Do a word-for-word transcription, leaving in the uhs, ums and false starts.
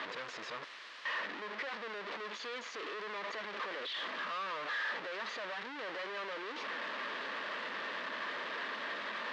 C'est ça ? Le cœur de notre métier, c'est élémentaire et collège. Ah. D'ailleurs, ça varie d'année en année.